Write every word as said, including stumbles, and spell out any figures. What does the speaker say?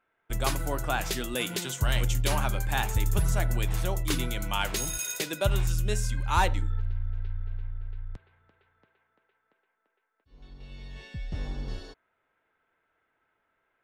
The got before class, you're late, it just rang, but you don't have a pass. Hey, put the sack away, there's no eating in my room. Hey, the bell doesn't dismiss you, I do.